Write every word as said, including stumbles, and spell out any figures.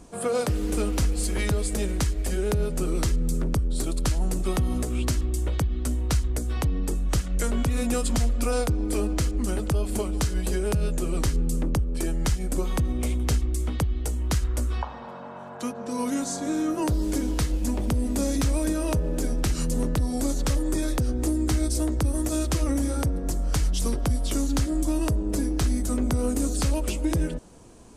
В этом серьезнее кеда светком дождь. Geniot mu tretën me ta falë ty jetën, t'jemi bashk. Të doje si unë ti, nuk mund e jo jam ti. Më duhet të ndjej, mungesën tënde për jetë. Çdo ditë që mungon ti, ikën nga një copë shpirt.